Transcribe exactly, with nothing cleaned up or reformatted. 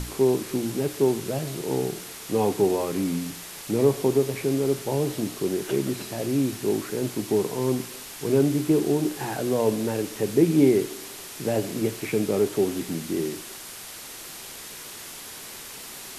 خشونت و وضع و ناگواری، اینا رو خدا قشنگ داره باز میکنه خیلی صریح روشن تو قرآن. اونم دیگه اون اعلا مرتبه وضعیتشون داره توضیح میده.